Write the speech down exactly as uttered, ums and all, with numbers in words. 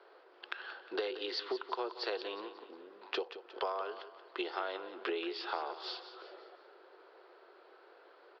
There is food court selling Jokbal behind Bray's house.